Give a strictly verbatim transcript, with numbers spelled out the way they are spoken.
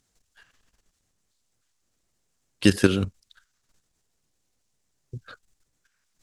Getiririm.